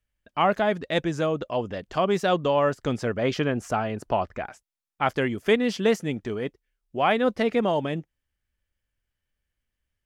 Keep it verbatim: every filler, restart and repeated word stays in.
archived episode of the Tommy's Outdoors Conservation and Science podcast. After you finish listening to it, why not take a moment